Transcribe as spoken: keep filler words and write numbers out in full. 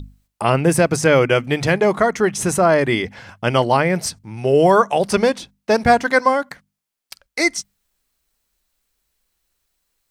On this episode of Nintendo Cartridge Society, an alliance more ultimate than Patrick and Mark? It's